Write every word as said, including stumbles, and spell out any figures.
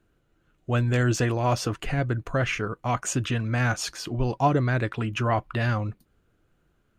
When there's a loss of cabin pressure, oxygen masks will automatically drop down.